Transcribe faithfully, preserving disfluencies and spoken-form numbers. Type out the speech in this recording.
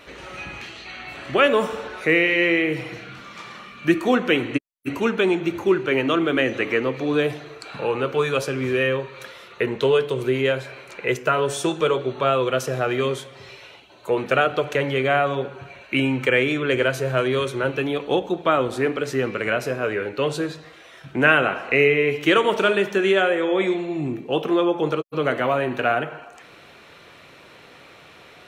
Bueno, eh, disculpen, disculpen, disculpen enormemente que no pude o no he podido hacer video en todos estos días. He estado súper ocupado, gracias a Dios. Contratos que han llegado increíbles, gracias a Dios. Me han tenido ocupado siempre, siempre, gracias a Dios. Entonces, nada, eh, quiero mostrarles este día de hoy un, otro nuevo contrato que acaba de entrar.